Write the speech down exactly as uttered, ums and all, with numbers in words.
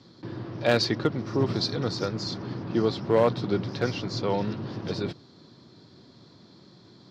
As he couldn't prove his innocence, he was brought to the detention zone as if